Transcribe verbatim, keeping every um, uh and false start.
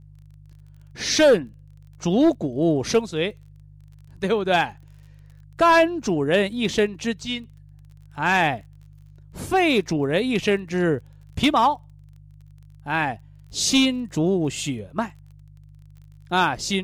肾主骨生髓，对不对？肝主人一身之筋，哎，肺主人一身之皮毛，哎，心主血脉，啊，心